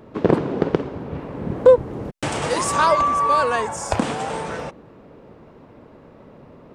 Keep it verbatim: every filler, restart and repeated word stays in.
It's how with these spotlights.